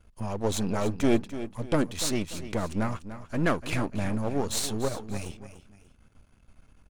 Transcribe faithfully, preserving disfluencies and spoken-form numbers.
I wasn't no good, I don't deceive you, governor, and no count man I was, so help me.